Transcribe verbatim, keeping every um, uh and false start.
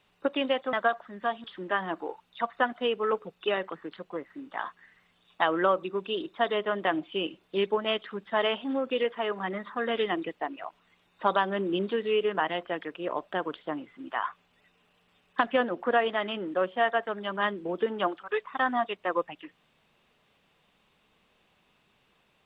푸틴 대통령과 군사행위 중단하고 협상 테이블로 복귀할 것을 촉구했습니다. 아울러 미국이 이 차 대전 당시 일본에 두 차례 핵무기를 사용하는 선례를 남겼다며 서방은 민주주의를 말할 자격이 없다고 주장했습니다. 한편 우크라이나는 러시아가 점령한 모든 영토를 탈환하겠다고 밝혔습니다.